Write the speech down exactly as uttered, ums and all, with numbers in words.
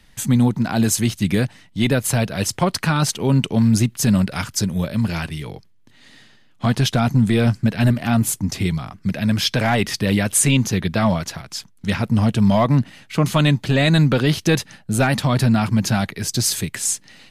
Fünf Minuten alles Wichtige, jederzeit als Podcast und um siebzehn und achtzehn Uhr im Radio. Heute starten wir mit einem ernsten Thema, mit einem Streit, der Jahrzehnte gedauert hat. Wir hatten heute Morgen schon von den Plänen berichtet, seit heute Nachmittag ist es fix.